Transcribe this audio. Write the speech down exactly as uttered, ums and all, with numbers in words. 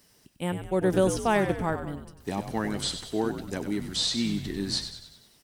and Porterville's Fire Department. The outpouring of support that we have received is